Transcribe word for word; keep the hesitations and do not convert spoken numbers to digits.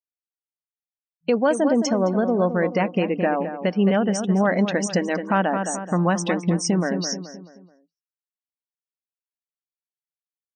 It wasn't until a little over a decade ago that he noticed more interest in their products from Western consumers.